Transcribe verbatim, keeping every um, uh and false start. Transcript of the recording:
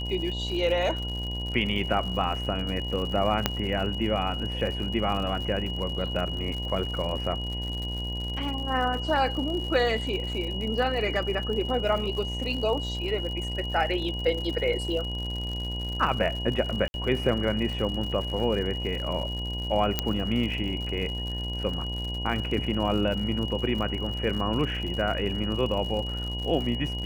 più di uscire. Finita, basta, mi metto davanti al divano, cioè sul divano davanti alla tivù a guardarmi qualcosa. Eh, cioè comunque sì, sì, in genere capita così, poi però mi costringo a uscire per rispettare gli impegni presi. Ah beh, già, beh, questo è un grandissimo punto a favore, perché ho, ho alcuni amici che insomma anche fino al minuto prima ti confermano l'uscita e il minuto dopo o mi dispiace